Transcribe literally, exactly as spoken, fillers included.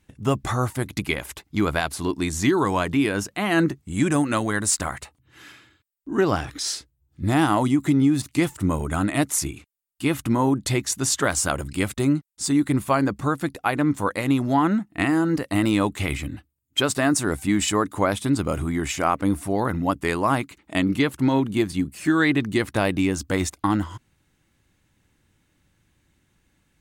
The perfect gift. You have absolutely zero ideas and you don't know where to start. Relax. Now you can use gift mode on Etsy. Gift mode takes the stress out of gifting, so you can find the perfect item for anyone and any occasion. Just answer a few short questions about who you're shopping for and what they like, and gift mode gives you curated gift ideas based on